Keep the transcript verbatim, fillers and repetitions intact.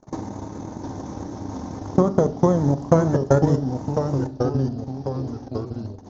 Кто такой Мухаммед Али?